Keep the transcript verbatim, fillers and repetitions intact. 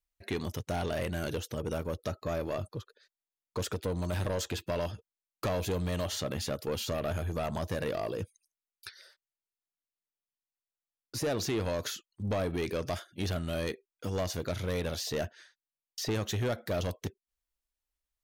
näkyy, mutta täällä ei näy, jostain pitää koittaa kaivaa, koska, koska tuommoinen roskispalokausi on menossa, niin sieltä voisi saada ihan hyvää materiaalia. Siellä Seahawks bye weekelta isännöi Las Vegas Raidersia. Seahawksin hyökkäys otti